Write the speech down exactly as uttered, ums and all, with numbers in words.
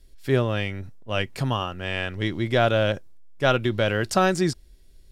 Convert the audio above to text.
feeling like, come on, man, we we gotta gotta do better. At times he's